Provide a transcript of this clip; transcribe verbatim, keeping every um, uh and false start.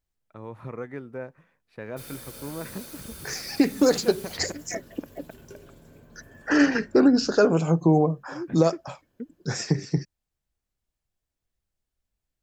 هو الراجل ده شغال في الحكومة؟ يقول لك شغال في الحكومة. لا.